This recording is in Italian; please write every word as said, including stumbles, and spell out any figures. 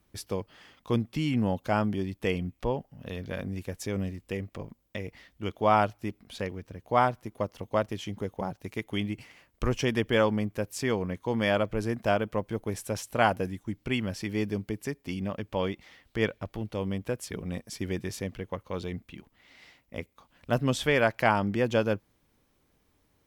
questo continuo cambio di tempo, eh, l'indicazione di tempo è due quarti, segue tre quarti, quattro quarti e cinque quarti, che quindi procede per aumentazione, come a rappresentare proprio questa strada di cui prima si vede un pezzettino e poi per appunto aumentazione si vede sempre qualcosa in più. Ecco, l'atmosfera cambia già dal